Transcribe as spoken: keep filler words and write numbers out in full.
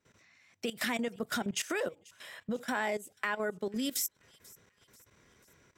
they kind of become true because our beliefs